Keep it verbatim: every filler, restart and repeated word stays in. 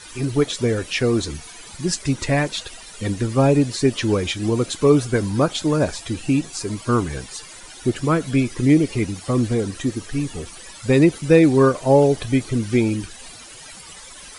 in which they are chosen. This detached and divided situation will expose them much less to heats and ferments, which might be communicated from them to the people, than if they were all to be convened